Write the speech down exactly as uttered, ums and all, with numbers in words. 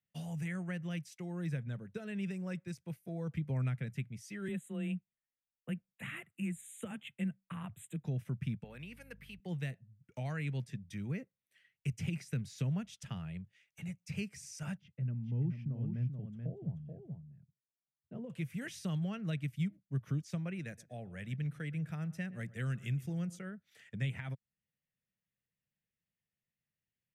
all their red light stories. I've never done anything like this before. People are not going to take me seriously. Like, that is such an obstacle for people. And even the people that are able to do it, it takes them so much time, and it takes such an emotional, an emotional and mental, and mental toll, toll on them. Now, look, if you're someone, like if you recruit somebody that's already been creating content, right? They're an influencer and they have